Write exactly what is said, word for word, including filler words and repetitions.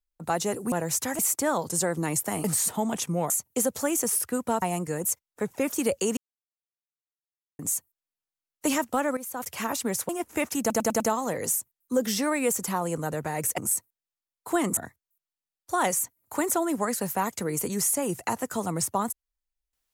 budget we started still deserve nice things and so much more. Is a place to scoop up high-end goods for fifty to eighty. They have buttery soft cashmere swing at fifty dollars. Luxurious Italian leather bags. Quince. Plus, Quince only works with factories that use safe, ethical, and responsible